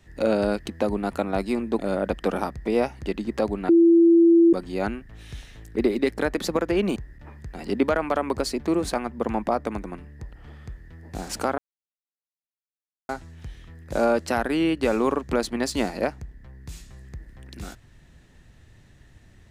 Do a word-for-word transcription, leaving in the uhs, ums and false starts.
uh, kita gunakan lagi untuk uh, adaptor H P ya. Jadi kita gunakan bagian ide-ide kreatif seperti ini. Nah, jadi barang-barang bekas itu sangat bermanfaat teman-teman. Nah, sekarang uh, cari jalur plus minusnya ya. Nah,